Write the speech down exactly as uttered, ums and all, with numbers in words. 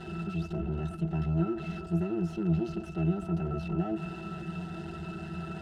Juste à l'université Paris un, vous avez aussi une riche expérience internationale.